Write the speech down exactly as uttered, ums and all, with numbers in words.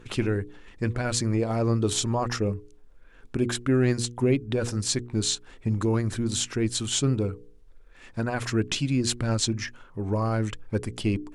in passing the island of Sumatra, but experienced great death and sickness in going through the Straits of Sunda, and after a tedious passage arrived at the Cape